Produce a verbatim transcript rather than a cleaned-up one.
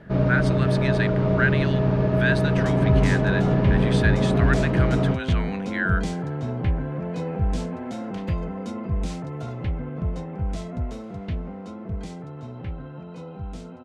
Vasilevsky is a perennial Vezina Trophy candidate. As you said, he's starting to come into his own here.